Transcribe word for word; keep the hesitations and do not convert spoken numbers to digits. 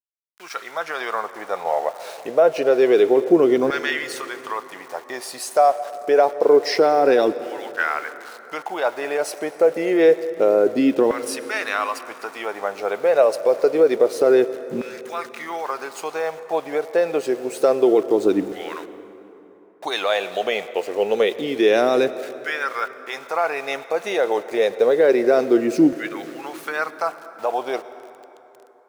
Cioè, immagina di avere un'attività nuova, immagina di avere qualcuno che non hai mai visto dentro l'attività, che si sta per approcciare al tuo locale, per cui ha delle aspettative eh, di trovarsi bene, ha l'aspettativa di mangiare bene, ha l'aspettativa di passare qualche ora del suo tempo divertendosi e gustando qualcosa di buono. Quello è il momento, secondo me, ideale per entrare in empatia col cliente, magari dandogli subito un'offerta da poter